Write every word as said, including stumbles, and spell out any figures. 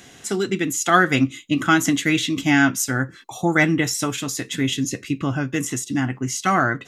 Absolutely been starving in concentration camps or horrendous social situations that people have been systematically starved.